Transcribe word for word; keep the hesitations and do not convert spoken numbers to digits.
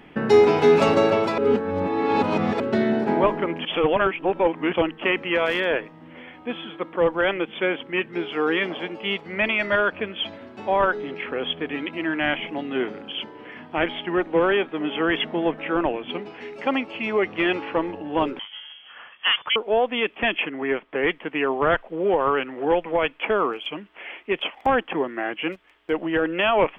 Welcome to Solar's Volvo News on K B I A. This is the program that says mid-Missourians, indeed many Americans, are interested in international news. I'm Stuart Lurie of the Missouri School of Journalism, coming to you again from London. For all the attention we have paid to the Iraq War and worldwide terrorism, it's hard to imagine that we are now